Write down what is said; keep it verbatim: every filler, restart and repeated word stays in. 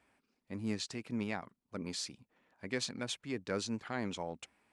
And he has taken me out. Let me see. I guess it must be a dozen times all.